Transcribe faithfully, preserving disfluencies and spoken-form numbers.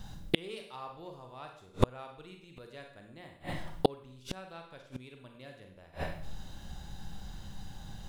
एह् आबो हवा च बराबरी दी बजह कन्नै ओडिशा दा कश्मीर मन्नेआ जंदा ऐ।